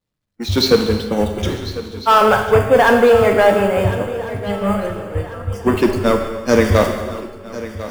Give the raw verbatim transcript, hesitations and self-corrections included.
He's just headed into the hospital. Um, Wicked, I'm being your guardian angel. Wicked now heading back.